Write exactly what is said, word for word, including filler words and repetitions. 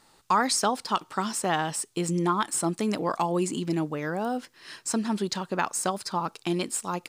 our self-talk process is not something that we're always even aware of. Sometimes we talk about self-talk and it's like